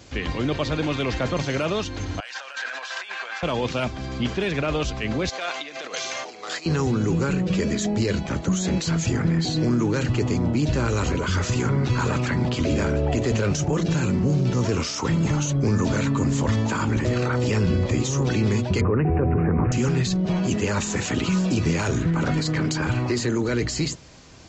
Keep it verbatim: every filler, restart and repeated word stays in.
Hoy no pasaremos de los catorce grados. A esta hora tenemos cinco en Zaragoza y tres grados en Huesca y en Teruel. Imagina un lugar que despierta tus sensaciones. Un lugar que te invita a la relajación, a la tranquilidad, que te transporta al mundo de los sueños. Un lugar confortable, radiante y sublime que conecta tus emociones y te hace feliz. Ideal para descansar. Ese lugar existe.